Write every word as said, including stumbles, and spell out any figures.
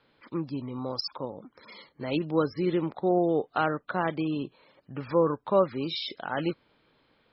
mjini Moscow. Naibu Waziri Mkuu Arkady Dvorkovich ali